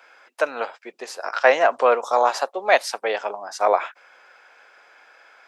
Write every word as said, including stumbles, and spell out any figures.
Brighton loh, Betis kayaknya baru kalah satu match apa ya kalau nggak salah.